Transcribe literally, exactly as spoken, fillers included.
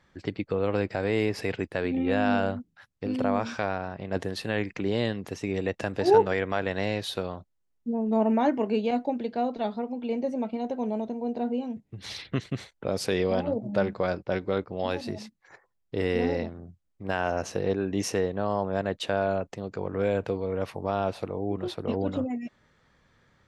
el típico dolor de cabeza, irritabilidad. Mm, Él mm. trabaja en atención al cliente, así que le está Uh, empezando a ir mal en eso. no, normal, porque ya es complicado trabajar con clientes, imagínate cuando no te encuentras bien. Entonces, bueno, tal Claro, cual, tal cual como claro, decís. Eh, claro. Nada, se- él dice, no, me van a echar, tengo que volver, tengo que volver a fumar, solo uno, Y solo uno. escúchame,